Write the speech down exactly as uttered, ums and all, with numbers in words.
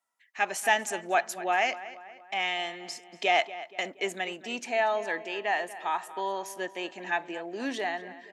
have a sense of what's what and get an, as many details or data as possible so that they can have the illusion